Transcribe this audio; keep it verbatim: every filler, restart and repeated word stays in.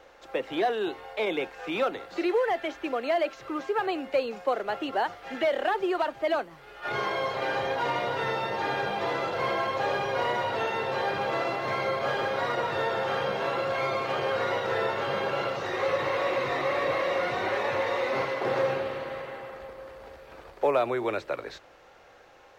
Especial Elecciones. Tribuna testimonial exclusivamente informativa de Radio Barcelona. Hola, muy buenas tardes.